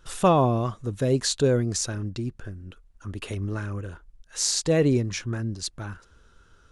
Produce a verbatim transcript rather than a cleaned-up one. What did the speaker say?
Far, the vague stirring sound deepened and became louder, a steady and tremendous bass.